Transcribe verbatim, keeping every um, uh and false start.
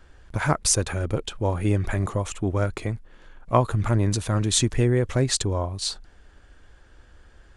"Perhaps," said Herbert, while he and Pencroft were working, "our companions have found a superior place to ours."